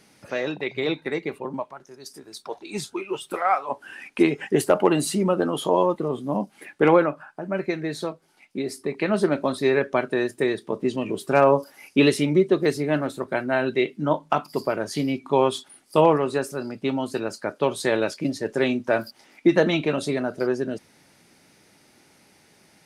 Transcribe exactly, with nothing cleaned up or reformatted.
Rafael, de que él cree que forma parte de este despotismo ilustrado que está por encima de nosotros, ¿no? Pero bueno, al margen de eso, este, que no se me considere parte de este despotismo ilustrado, y les invito a que sigan nuestro canal de No Apto para Cínicos. Todos los días transmitimos de las catorce a las quince treinta, y también que nos sigan a través de nuestro